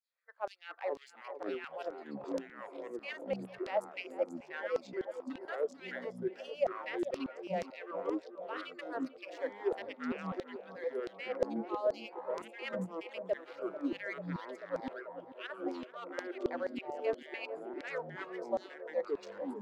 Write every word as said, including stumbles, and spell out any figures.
coming up, I recommend that one of them. Skims makes the best basics foundation. Do not find this the best fitting tee I've ever worn. Finding the perfect t-shirt doesn't matter whether it's fit, quality, Skims they make the most flattering colors ever. Honestly, I love everything Skims makes. I really love their t-shirts.